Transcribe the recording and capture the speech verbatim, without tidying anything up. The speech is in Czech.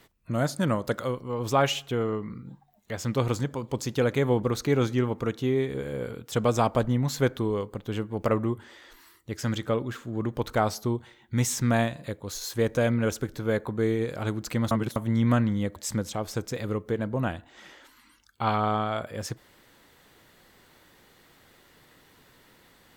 No jasně, no, tak zvlášť já jsem to hrozně pocítil, jaký je obrovský rozdíl oproti třeba západnímu světu, protože opravdu, jak jsem říkal už v úvodu podcastu, my jsme jako světem, respektive jakoby hollywoodskými vnímaný, jako jsme třeba v srdci Evropy nebo ne. A já si